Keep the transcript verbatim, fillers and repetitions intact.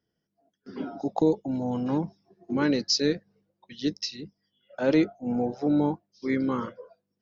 kuko umuntu umanitse ku giti ari umuvumo w'Imana